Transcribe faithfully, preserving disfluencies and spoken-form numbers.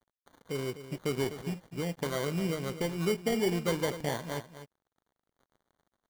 euh, qui faisait office, donc on a remis, on appelle l'hôtel et les balles d'affaires.